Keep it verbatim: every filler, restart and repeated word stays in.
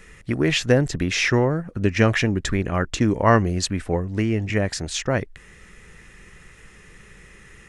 You wish then to be sure of the junction between our two armies before Lee and Jackson strike.